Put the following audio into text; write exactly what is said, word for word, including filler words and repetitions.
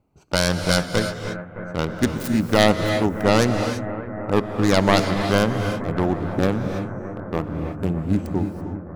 Fantastic. So good to see you guys are still going. Hopefully I might return. I don't return. I've got anything useful